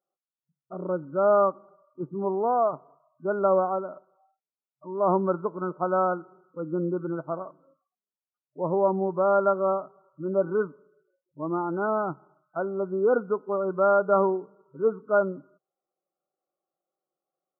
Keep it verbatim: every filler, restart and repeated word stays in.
الرزاق اسم الله جل وعلا. اللهم ارزقنا الحلال وجنبنا الحرام، وهو مبالغة من الرزق، ومعناه الذي يرزق عباده رزقا